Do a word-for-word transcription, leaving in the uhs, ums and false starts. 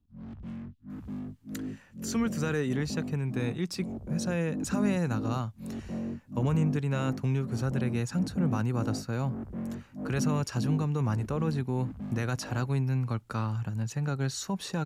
스물두 살에 일을 시작했는데 일찍 회사에 사회에 나가 어머님들이나 동료 교사들에게 상처를 많이 받았어요. 그래서 자존감도 많이 떨어지고 내가 잘하고 있는 걸까라는 생각을 수없이 하게